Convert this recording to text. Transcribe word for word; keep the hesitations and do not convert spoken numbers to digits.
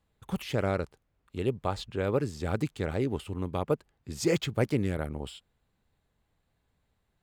مےٚ کھوٚت شرارت ییٚلہ بس ڈرایور زیادٕ کرایہ وصوٗلنہٕ باپت زیچھِ وتہِ نیران اوس۔